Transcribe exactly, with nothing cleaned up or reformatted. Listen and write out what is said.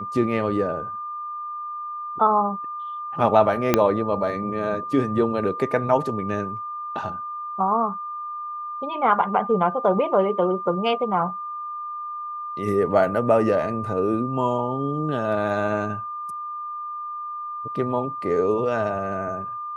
chưa nghe bao giờ, Ờ, hoặc là bạn nghe rồi nhưng mà bạn ờ, chưa hình dung ra được cái cách nấu trong miền Nam. À, ờ. Thế như nào bạn bạn thử nói cho tớ biết rồi để tớ tớ nghe xem nào. vậy bạn đã bao giờ ăn thử món à, cái món kiểu à,